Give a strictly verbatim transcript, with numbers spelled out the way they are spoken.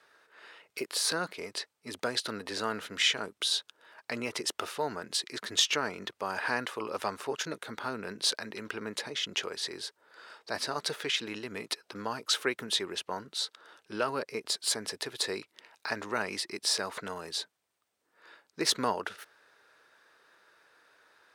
Its circuit is based on a design from Schoeps, and yet its performance is constrained by a handful of unfortunate components and implementation choices that artificially limit the mic's frequency response, lower its sensitivity, and raise its self-noise. This mod